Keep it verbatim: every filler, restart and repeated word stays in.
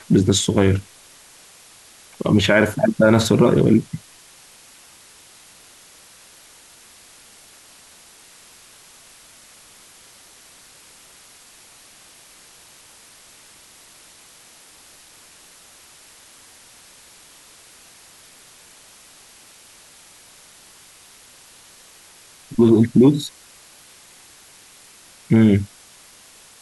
بزنس صغير. مش عارف هل ده نفس الرأي ولا. جزء الفلوس. امم